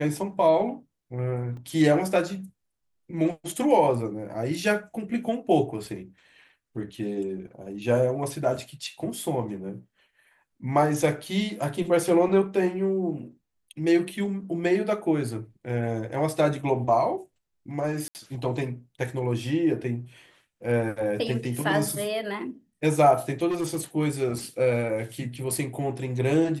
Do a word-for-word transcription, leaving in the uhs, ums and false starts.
em São Paulo, eh, que é uma cidade monstruosa, né? Aí já complicou um pouco, assim, porque aí já é uma cidade que te consome, né? Mas aqui, aqui em Barcelona eu tenho meio que o, o meio da coisa. É, é uma cidade global, mas então tem tecnologia, tem, é, Tem tem, o que tem todas essas. fazer, né? Exato, tem todas essas coisas é, que, que você encontra em grandes